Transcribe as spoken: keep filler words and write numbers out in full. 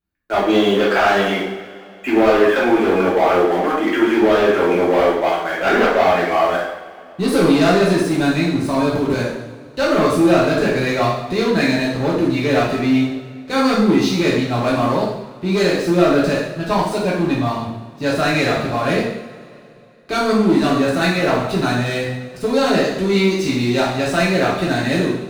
နောက်ပြီးရခိုင်ဒီဝါရေးစမှုဇုံတော့ပါတော့ပေါ့နော်ဒီအထူးစီးပွားရေးဇုံတော့ပါတော့ပါမယ်ဒါလည်းပါနေမှာပဲမြစ်ဆုံရေအားလျှပ်စစ်စီမံကိန်းကိုဆောင်ရွက်ဖို့အတွက်တပ်မတော်အစိုးရလက်ထက်ကလေးကတရုတ်နိုင်ငံနဲ့သဘောတူညီခဲ့တာဖြစ်ပြီးကန့်ကွက်မှုတွေရှိခဲ့ပြီးနောက်ပိုင်းမှာတော့ပြီးခဲ့တဲ့အစိုးရလက်ထက်၂၀၁၁ခုနှစ်မှာရပ်ဆိုင်းခဲ့တာဖြစ်ပါတယ်ကန့်ကွက်မှုတွေကြောင့်ရပ်ဆိုင်းခဲ့တာဖြစ်နိုင်တယ်အစိုးရရဲ့အတူရေးအခြေအနေအရရပ်ဆိုင်းခဲ့တာဖြစ်နိုင်တယ်လို့